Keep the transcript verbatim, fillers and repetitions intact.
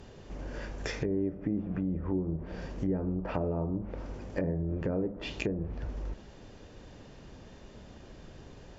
Crayfish Beehoon, Yam Talam and Garlic Chicken.